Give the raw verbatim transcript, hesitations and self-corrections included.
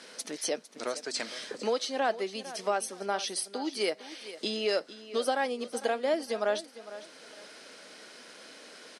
Здравствуйте. Здравствуйте. Мы очень рады видеть вас в нашей студии. И, ну, заранее не поздравляю с днем рождения.